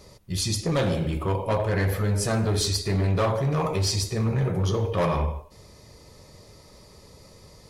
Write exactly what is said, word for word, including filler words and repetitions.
Il sistema limbico opera influenzando il sistema endocrino e il sistema nervoso autonomo.